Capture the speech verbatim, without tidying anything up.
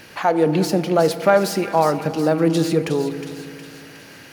Have your decentralized privacy org that leverages your tool.